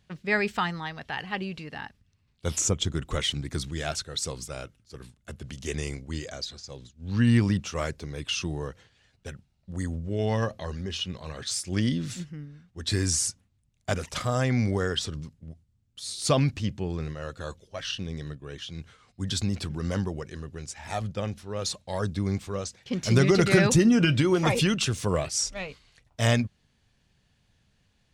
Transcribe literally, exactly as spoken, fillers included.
a very fine line with that. How do you do that? That's such a good question because we ask ourselves that sort of at the beginning. We asked ourselves, really tried to make sure that we wore our mission on our sleeve, mm-hmm. which is at a time where sort of some people in America are questioning immigration. We just need to remember what immigrants have done for us, are doing for us, continue and they're going to, to continue to do in right. the future for us. Right. And